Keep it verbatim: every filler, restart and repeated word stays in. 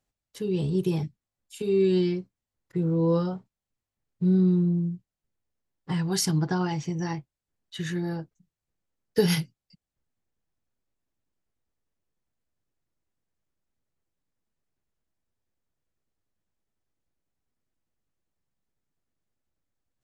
就远一点，去，比如，嗯，哎，我想不到哎，现在就是对，